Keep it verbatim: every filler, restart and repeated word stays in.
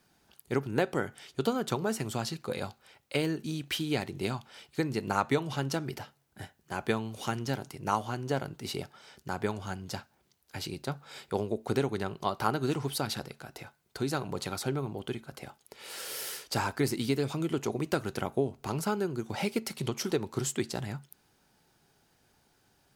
여러분, leper, 이 단어 정말 생소하실 거예요. L-E-P-R인데요. 이건 이제 나병 환자입니다. 네, 나병 환자란 뜻, 나환자란 뜻이에요. 나병 환자. 아시겠죠? 이건 꼭 그대로 그냥 어, 단어 그대로 흡수하셔야 될 것 같아요. 더 이상은 뭐 제가 설명을 못 드릴 것 같아요. 자, 그래서 이게 될 확률도 조금 있다 그러더라고. 방사능 그리고 핵에 특히 노출되면 그럴 수도 있잖아요.